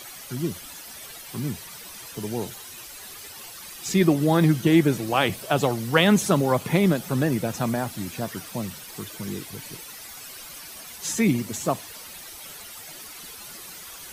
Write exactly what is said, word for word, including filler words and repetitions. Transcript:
For you, for me, for the world. See the one who gave his life as a ransom or a payment for many. That's how Matthew chapter twenty, verse twenty-eight puts it. See the suffering.